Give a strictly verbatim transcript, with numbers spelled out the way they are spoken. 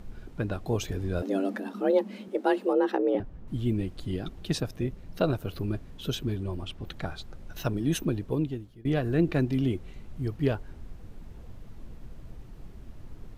πεντακόσια δηλαδή ολόκληρα χρόνια, υπάρχει μονάχα μία γυναικεία και σε αυτή θα αναφερθούμε στο σημερινό μας podcast. Θα μιλήσουμε λοιπόν για την κυρία Λέν Καντιλή, η οποία